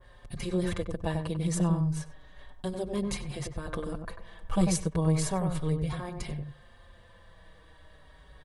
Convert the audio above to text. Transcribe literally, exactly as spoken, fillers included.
and he lifted the bag in his arms, and lamenting his bad luck, placed the boy sorrowfully behind him.